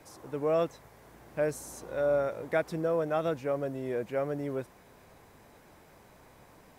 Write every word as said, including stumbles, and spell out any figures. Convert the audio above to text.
The world has uh, got to know another Germany, a Germany with